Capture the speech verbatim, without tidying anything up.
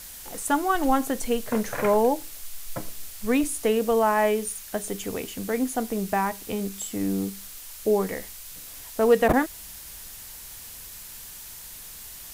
Someone wants to take control, restabilize a situation, bring something back into order. But with the Hermit,